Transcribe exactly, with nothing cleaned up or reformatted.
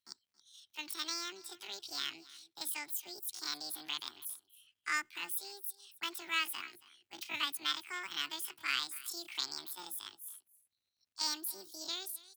From ten a.m. to three p.m., they sold sweets, candies, and ribbons. All proceeds went to Razom, which provides medical and other supplies to Ukrainian citizens. A M C Theaters